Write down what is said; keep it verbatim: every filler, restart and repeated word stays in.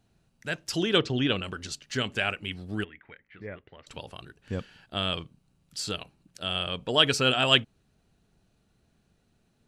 that Toledo Toledo number just jumped out at me really quick, just yep. the plus twelve hundred. Yep. Uh, so, uh, but like I said, I like